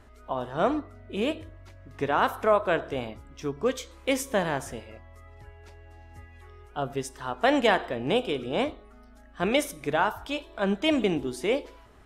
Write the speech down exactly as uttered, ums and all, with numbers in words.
और हम एक ग्राफ ड्रॉ करते हैं जो कुछ इस तरह से है। अब विस्थापन ज्ञात करने के लिए हम इस ग्राफ के अंतिम बिंदु से